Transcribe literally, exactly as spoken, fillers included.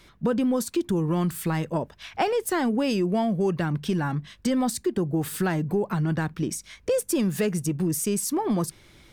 but the mosquito run fly up. Anytime wey e wan hold am kill am, the mosquito go fly go another place. This thing vex the bull say small mosquito